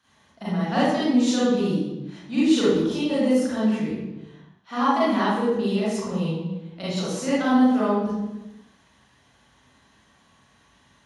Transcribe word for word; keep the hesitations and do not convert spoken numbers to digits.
And my husband you shall be. You shall be king of this country, half and half with me as queen, and shall sit on the throne